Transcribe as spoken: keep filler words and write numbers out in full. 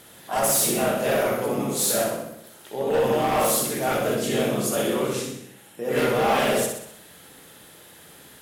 assim na terra como no céu. O pão nosso de cada dia nos dai hoje, perdoai as